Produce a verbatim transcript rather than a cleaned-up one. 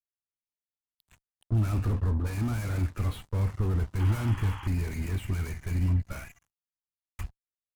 Un altro problema era il trasporto delle pesanti artiglierie sulle vette di montagna.